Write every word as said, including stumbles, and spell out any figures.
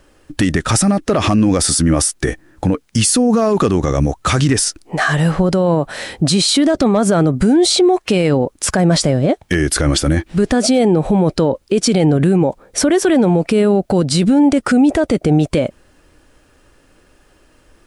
っていて重なったら反応が進みますって、この位相が合うかどうかがもう鍵です。なるほど。実習だとまずあの分子模型を使いましたよね。ええ、使いましたね。ブタジエンのホモとエチレンのルーモ、それぞれの模型をこう自分で組み立ててみて、